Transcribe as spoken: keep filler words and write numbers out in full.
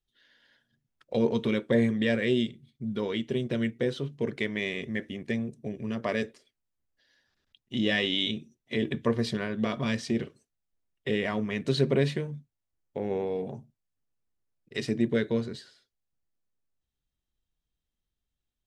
O, o tú le puedes enviar, hey, doy treinta mil pesos porque me, me pinten un- una pared. Y ahí el, el profesional va, va a decir, eh, aumento ese precio o ese tipo de cosas.